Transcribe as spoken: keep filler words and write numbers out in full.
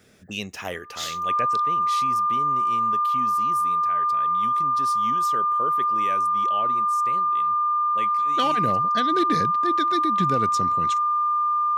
the entire time. Like, that's the thing. She's been in the Q Zs the entire time. You can just use her perfectly as the audience stand-in. Like, no, it, I know, and they did. They did. They did do that at some points.